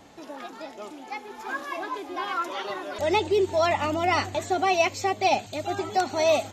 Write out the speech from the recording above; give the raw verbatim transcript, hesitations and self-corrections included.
অনেকদিন পর আমরা সবাই একসাথে একত্রিত হয়ে